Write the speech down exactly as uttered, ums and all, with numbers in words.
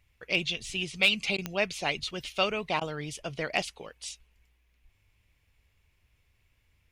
Agencies maintain websites with photo galleries of their escorts.